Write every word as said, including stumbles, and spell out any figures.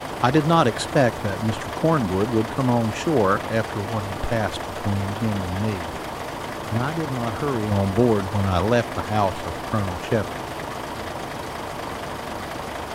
I did not expect that Mister Cornwood would come on shore after what had passed between him and me, and I did not hurry on board when I left the house of Colonel Shepherd.